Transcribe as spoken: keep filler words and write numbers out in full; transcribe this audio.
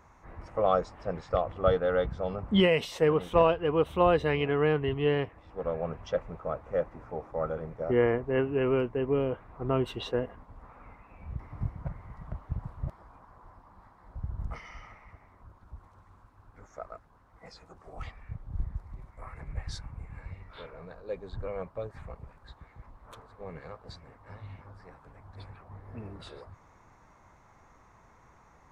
Flies tend to start to lay their eggs on them. Yes, there were fly, there were flies hanging around him. Yeah. Which is what I want to check him quite carefully for before I let him go. Yeah, there, there were, there were. I noticed that. Good fella. Yes, a good boy. You're running a mess, aren't you? Well, and that leg has got around both front legs. There's one out, isn't it? How's the other leg doing? Mm.